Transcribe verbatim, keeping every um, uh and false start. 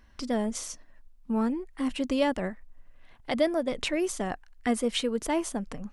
to us, one after the other. I then looked at Teresa as if she would say something.